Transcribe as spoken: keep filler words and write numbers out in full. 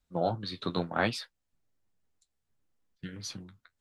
normas e tudo mais. Sim, sim.